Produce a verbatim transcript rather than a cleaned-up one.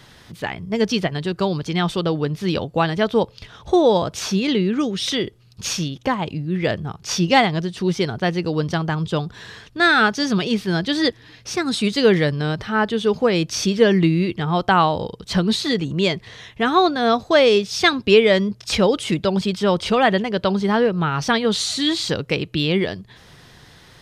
载，那个记载呢就跟我们今天要说的文字有关了，叫做或骑驴入市，乞丐于人、哦、乞丐两个字出现了在这个文章当中。那这是什么意思呢？就是项徐这个人呢，他就是会骑着驴然后到城市里面，然后呢会向别人求取东西之后，求来的那个东西他会马上又施舍给别人。